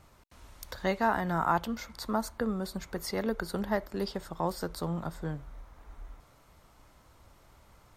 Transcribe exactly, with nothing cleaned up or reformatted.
Träger einer Atemschutzmaske müssen spezielle gesundheitliche Voraussetzungen erfüllen.